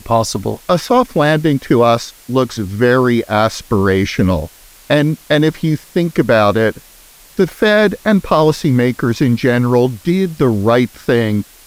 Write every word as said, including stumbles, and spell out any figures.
possible? A soft landing to us looks very aspirational. And, and if you think about it, the Fed and policymakers in general did the right thing